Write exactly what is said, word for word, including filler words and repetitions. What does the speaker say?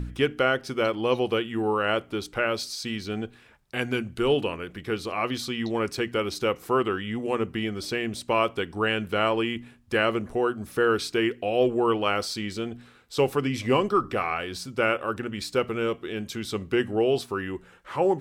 get back to that level that you were at this past season and then build on it, because obviously you want to take that a step further. You want to be in the same spot that Grand Valley, Davenport, and Ferris State all were last season. So for these younger guys that are going to be stepping up into some big roles for you, how